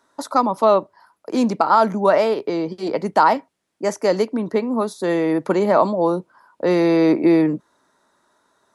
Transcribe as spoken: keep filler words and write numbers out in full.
også kommer for egentlig bare at lure af, øh, hey, er det dig, jeg skal lægge mine penge hos øh, på det her område. Øh, øh,